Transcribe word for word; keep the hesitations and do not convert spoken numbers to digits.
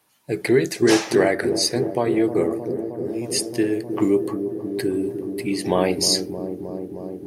A great red dragon sent by Yugor leads the group to these mines.